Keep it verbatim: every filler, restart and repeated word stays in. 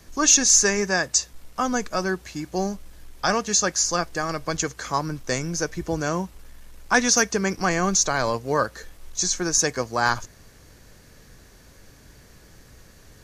Let's just say that, unlike other people, I don't just like slap down a bunch of common things that people know. I just like to make my own style of work, just for the sake of laugh.